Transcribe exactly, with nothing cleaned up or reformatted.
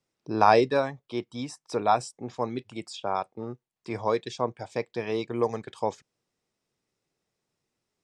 Leider geht dies zu Lasten von Mitgliedstaaten, die heute schon perfekte Regelungen getroffen